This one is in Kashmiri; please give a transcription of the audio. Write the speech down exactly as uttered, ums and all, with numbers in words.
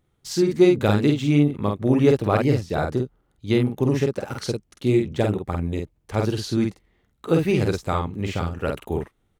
سۭتۍ گٔیہِ گاندھی جی یِن مقبولیت واریاہ زیادٕ، ییٚمۍ کنۄہ شیتھ تہٕ اکسَتتھ کہِ جنگ پننہِ تھزرٕ سۭتۍ کٲفی حدس تام نشان رد کوٚر۔